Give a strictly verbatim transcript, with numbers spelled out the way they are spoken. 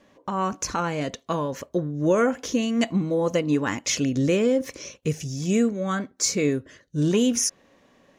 are tired of working more than you actually live, if you want to leave